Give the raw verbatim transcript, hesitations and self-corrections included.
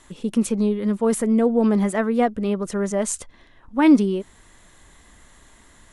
He continued in a voice that no woman has ever yet been able to resist. "Wendy."